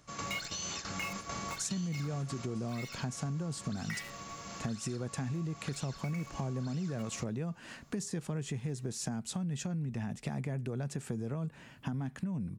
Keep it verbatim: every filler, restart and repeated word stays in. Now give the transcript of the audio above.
سه میلیارد دلار پس‌انداز کنند. تجزیه و تحلیل کتابخانه پارلمانی در استرالیا به سفارش حزب سبزها نشان می‌دهد که اگر دولت فدرال همکنون